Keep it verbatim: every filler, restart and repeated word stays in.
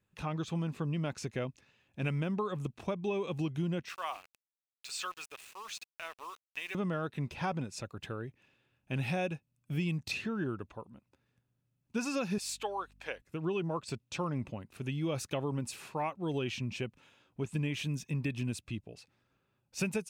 congresswoman from New Mexico, and a member of the Pueblo of Laguna tribe, to serve as the first ever Native American cabinet secretary and head the Interior Department. This is a historic pick that really marks a turning point for the U S government's fraught relationship with the nation's indigenous peoples. Since its